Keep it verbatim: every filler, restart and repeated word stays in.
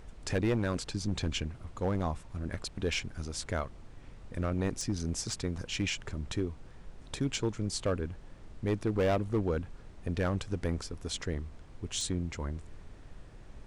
Teddy announced his intention of going off on an expedition as a scout, and on Nancy's insisting that she should come too, the two children started, made their way out of the wood, and down to the banks of the stream, which soon joined